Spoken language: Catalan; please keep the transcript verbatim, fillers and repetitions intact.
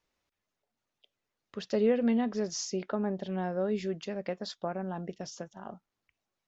Posteriorment exercí com a entrenador i jutge d'aquest esport en l'àmbit estatal.